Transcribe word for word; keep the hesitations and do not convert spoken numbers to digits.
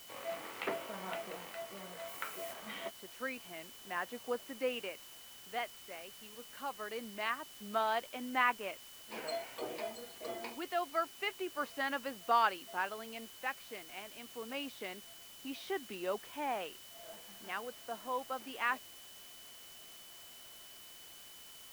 To treat him, Magic was sedated. Vets say he was covered in mats, mud, and maggots. With over fifty percent of his body battling infection and inflammation, he should be okay. Now it's the hope of the